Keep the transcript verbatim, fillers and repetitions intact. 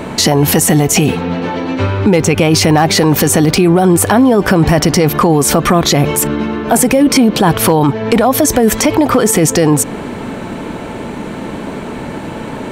Action Facility. Mitigation Action Facility runs annual competitive calls for projects. As a go-to platform, it offers both technical assistance